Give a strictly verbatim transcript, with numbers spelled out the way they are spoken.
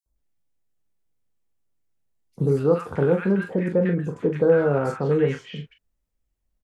بالظبط، خلي بالك في ناس بتحب تعمل البفتيك ده صينية مش